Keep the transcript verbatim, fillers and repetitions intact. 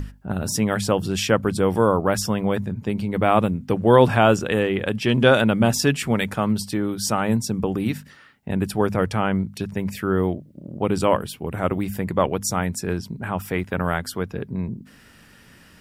uh, seeing ourselves as shepherds over or wrestling with and thinking about. And the world has a agenda and a message when it comes to science and belief. And it's worth our time to think through what is ours. What, how do we think about what science is, how faith interacts with it? And